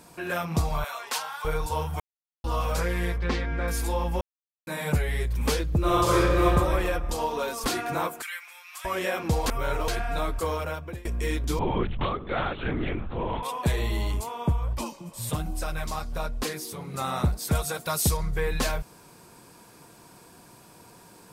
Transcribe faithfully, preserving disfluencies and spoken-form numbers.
Для моя лови, лови, рідне слово, не ритм. Видно, видно моє поле з вікна в Криму, моє море. Видно кораблі ідуть, покажем їм путь. Ей, сонця нема, та ти сумна, сльози та сум біля